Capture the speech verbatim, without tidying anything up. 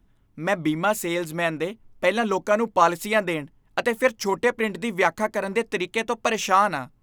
ਮੈਂ ਬੀਮਾ ਸੇਲਜ਼ਮੈਨ ਦੇ ਪਹਿਲਾਂ ਲੋਕਾਂ ਨੂੰ ਪਾਲਿਸੀਆਂ ਦੇਣ ਅਤੇ ਫਿਰ ਛੋਟੇ ਪ੍ਰਿੰਟ ਦੀ ਵਿਆਖਿਆ ਕਰਨ ਦੇ ਤਰੀਕੇ ਤੋਂ ਪਰੇਸ਼ਾਨ ਹਾਂ।